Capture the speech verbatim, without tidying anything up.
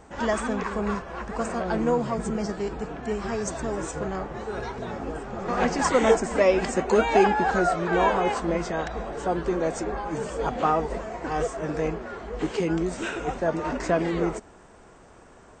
lesson for me because I, I know how to measure the, the, the highest toes for now. I just wanted to say it's a good thing because we know how to measure something that is above us, and then we can use it.